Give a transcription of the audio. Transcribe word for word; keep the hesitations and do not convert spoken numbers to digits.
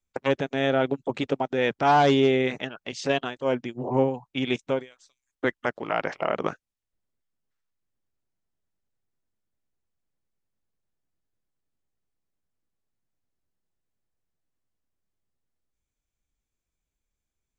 Puede tener algún poquito más de detalle en la escena y todo el dibujo y la historia son espectaculares, la verdad.